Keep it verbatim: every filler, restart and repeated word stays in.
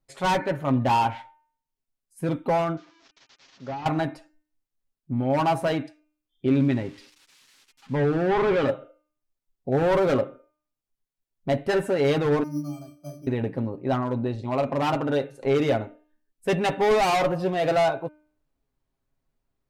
extracted from dash zircon, garnet, monazite, ilmenite. ഓറുകൾ ഓറുകൾ metals ഏത് ഓറുകളാണ് ഇത് എടുക്കുന്നത്, ഇതാണ് അവിടെ ഉദ്ദേശിക്കുന്നത്. വളരെ പ്രധാനപ്പെട്ട ഒരു ഏരിയ ആണ്. സെറ്റിന് എപ്പോഴും ആവർത്തിച്ച് മേഖല